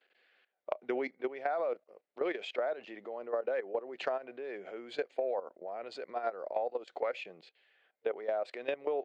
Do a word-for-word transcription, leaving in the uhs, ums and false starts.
Uh, do we do we have a really a strategy to go into our day? What are we trying to do? Who's it for? Why does it matter? All those questions that we ask, and then we'll